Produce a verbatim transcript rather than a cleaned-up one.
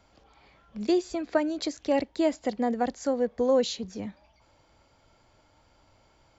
Весь симфонический оркестр на Дворцовой площади.